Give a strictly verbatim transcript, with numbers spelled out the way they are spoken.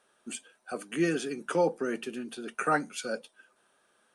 have gears incorporated into the crankset.